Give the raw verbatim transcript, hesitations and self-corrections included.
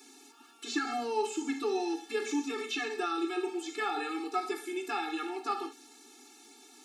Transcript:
Ci siamo subito piaciuti a vicenda a livello musicale, avevamo tante affinità e abbiamo notato